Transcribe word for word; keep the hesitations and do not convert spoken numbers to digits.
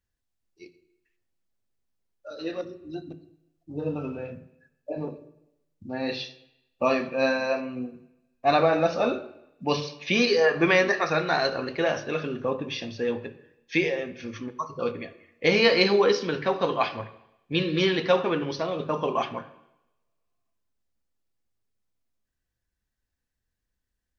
يبقى زد زد ولا ايه؟ ماشي. طيب أم... انا بقى اللي اسال. بص، في بما ان احنا سالنا قبل كده اسئله في الكواكب الشمسيه وكده، في في في مجموعه الكواكب يعني، ايه هي ايه هو اسم الكوكب الاحمر؟ مين مين الكوكب اللي مسمى بالكوكب الاحمر؟